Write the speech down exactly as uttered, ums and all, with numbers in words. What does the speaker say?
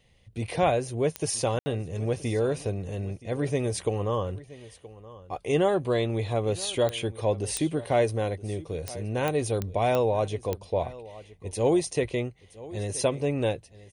Because with the sun and, and with the earth and, and everything that's going on, uh, in our brain we have a structure called the suprachiasmatic nucleus, and that is our biological clock. It's always ticking, and it's something that